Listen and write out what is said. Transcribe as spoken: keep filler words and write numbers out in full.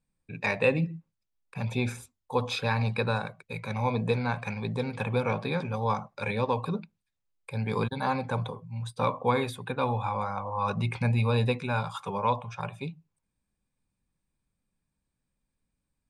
الإعدادي. كان في في كوتش يعني كده، كان هو مدينا كان بيدينا تربية رياضية اللي هو رياضة وكده. كان بيقول لنا يعني أنت مت- مستواك كويس وكده، وه- وهوديك نادي وادي دجلة اختبارات ومش عارف إيه.